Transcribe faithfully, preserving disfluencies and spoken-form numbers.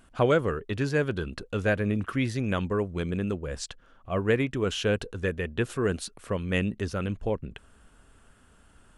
However, it is evident that an increasing number of women in the West are ready to assert that their difference from men is unimportant.